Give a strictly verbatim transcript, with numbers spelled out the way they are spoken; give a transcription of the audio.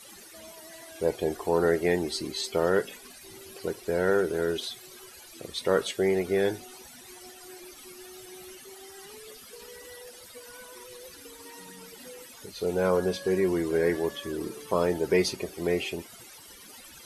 Left hand corner again, you see start. Click there. There's our start screen again. And so now in this video we were able to find the basic information